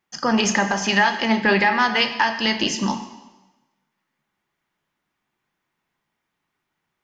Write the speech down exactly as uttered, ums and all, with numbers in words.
con discapacidad en el programa de atletismo.